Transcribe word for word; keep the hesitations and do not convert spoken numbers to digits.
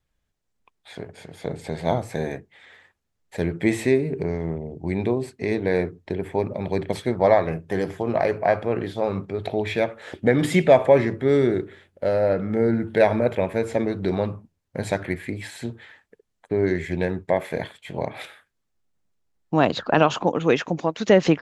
C'est c'est- c'est- c'est ça, c'est c'est le P C euh, Windows et les téléphones Android. Parce que voilà, les téléphones i- Apple, ils sont un peu trop chers. Même si parfois je peux euh, me le permettre, en fait, ça me demande un sacrifice que je n'aime pas faire, tu vois. Ouais, je- alors je, com- ouais, je comprends tout à fait.